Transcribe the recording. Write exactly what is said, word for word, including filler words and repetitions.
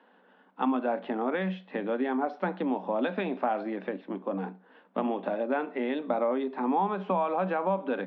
اما در کنارش تعدادی هم هستن که مخالف این فرضیه فکر میکنن و معتقدن علم برای تمام سوالها جواب داره.